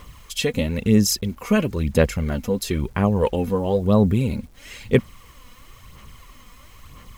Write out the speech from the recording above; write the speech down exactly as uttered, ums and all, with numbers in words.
chicken is incredibly detrimental to our overall well-being. It